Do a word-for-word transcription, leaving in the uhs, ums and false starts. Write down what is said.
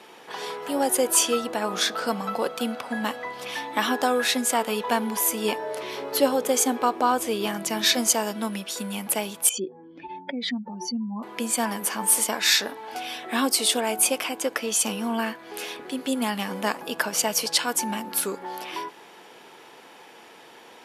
另外再切一百五十克芒果丁铺满，然后倒入剩下的一半慕斯液，最后再像包包子一样将剩下的糯米皮粘在一起，盖上保鲜膜，冰箱冷藏四小时，然后取出来切开就可以享用啦。冰冰凉凉的，一口下去超级满足。